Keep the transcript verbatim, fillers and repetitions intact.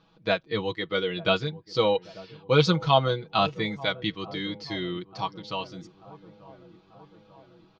that it will get better and it doesn't. So, what are some common uh, things that people do to talk themselves in?